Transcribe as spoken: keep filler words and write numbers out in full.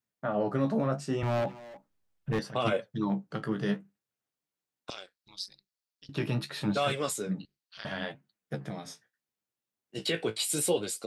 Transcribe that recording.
あ、僕の友達も、あれでした、建はい。築の学部で、はい。いますね。一級建築士の資あ、い格、ます。はいはいはい、やってます。え、結構きつそうですか？